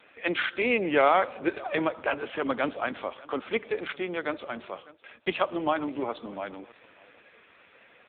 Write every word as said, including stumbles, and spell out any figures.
entstehen ja, das ist ja mal ganz einfach. Konflikte entstehen ja ganz einfach. Ich habe eine Meinung, du hast eine Meinung.